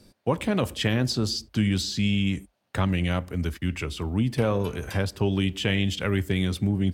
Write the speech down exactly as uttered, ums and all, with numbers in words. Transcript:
What kind of chances do you see coming up in the future? So retail has totally changed. Everything is moving